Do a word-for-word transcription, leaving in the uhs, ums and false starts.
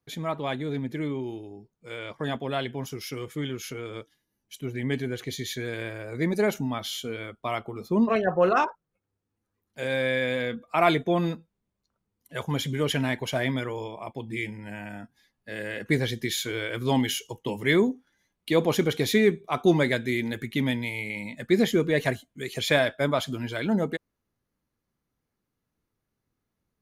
σήμερα του Αγίου Δημητρίου. Ε, χρόνια πολλά λοιπόν στους φίλους, ε, στους Δημήτριδες και στις ε, Δήμητρες που μας ε, παρακολουθούν. Χρόνια πολλά. Ε, άρα λοιπόν έχουμε συμπληρώσει ένα εικοσαήμερο από την ε, ε, επίθεση της εβδόμης Οκτωβρίου και όπως είπες και εσύ, ακούμε για την επικείμενη επίθεση, η οποία έχει χερσαία επέμβαση των Ισραηλινών, η οποία